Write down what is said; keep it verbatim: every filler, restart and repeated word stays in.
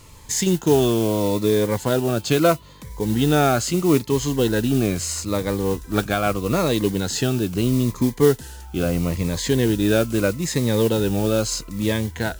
cinco de Rafael Bonachela combina cinco virtuosos bailarines, la, gal- la galardonada iluminación de Damien Cooper y la imaginación y habilidad de la diseñadora de modas Bianca